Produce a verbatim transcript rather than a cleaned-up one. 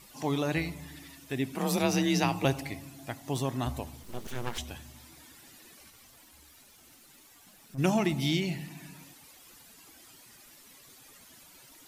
spoilery, tedy prozrazení zápletky. Tak pozor na to, dobře važte. Mnoho lidí